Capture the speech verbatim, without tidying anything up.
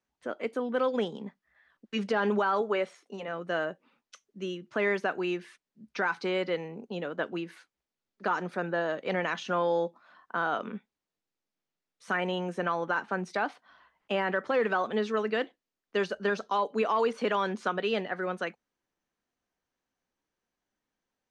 So it's a little lean. We've done well with, you know, the the players that we've drafted and, you know, that we've gotten from the international um, signings and all of that fun stuff. And our player development is really good. There's, there's all, we always hit on somebody and everyone's like,